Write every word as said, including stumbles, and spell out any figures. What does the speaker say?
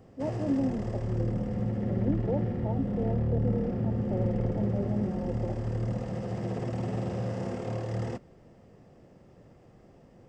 What remains of you? The new book on sale February twenty-third from William Miller Books.